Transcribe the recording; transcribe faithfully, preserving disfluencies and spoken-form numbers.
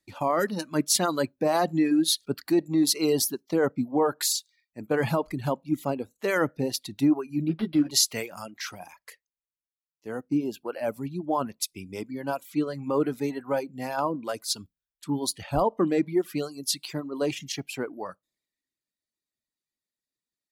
be hard and it might sound like bad news, but the good news is that therapy works, and BetterHelp can help you find a therapist to do what you need to do to stay on track. Therapy is whatever you want it to be. Maybe you're not feeling motivated right now and like some tools to help, or maybe you're feeling insecure in relationships or at work.